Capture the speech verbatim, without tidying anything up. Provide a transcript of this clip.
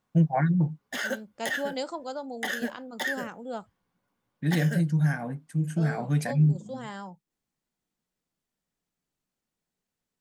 Không có đâu. Ừm, cà chua nếu không có rau mùng thì ăn bằng su hào cũng được. Thế thì em thay su hào đi, su su hào Ừ, hơi cháy ôm củ su hào.